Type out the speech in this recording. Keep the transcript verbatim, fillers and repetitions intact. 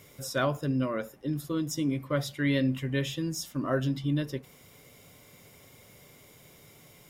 south and north, influencing equestrian traditions from Argentina to